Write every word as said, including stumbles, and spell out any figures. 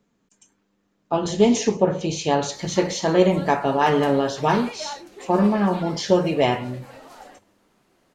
Els vents superficials que s'acceleren cap avall en les valls formen el monsó d'hivern.